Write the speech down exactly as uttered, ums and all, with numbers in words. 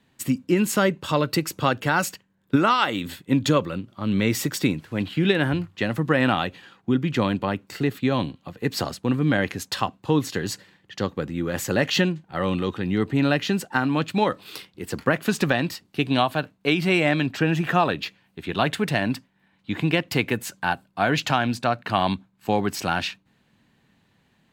It's the Inside Politics podcast, live in Dublin on May sixteenth, when Hugh Linehan, Jennifer Bray and I will be joined by Cliff Young of Ipsos, one of America's top pollsters, to talk about the U S election, our own local and European elections, and much more. It's a breakfast event kicking off at eight a.m. in Trinity College. If you'd like to attend, you can get tickets at irishtimes.com forward slash